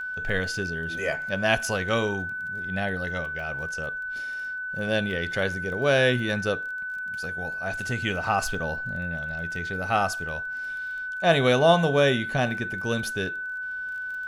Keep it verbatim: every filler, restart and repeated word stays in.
the pair of scissors. Yeah. And that's like, oh, now you're like, oh, God, what's up? And then, yeah, he tries to get away. He ends up, it's like, well, I have to take you to the hospital. And you know, now he takes her to the hospital. Anyway, along the way, you kind of get the glimpse that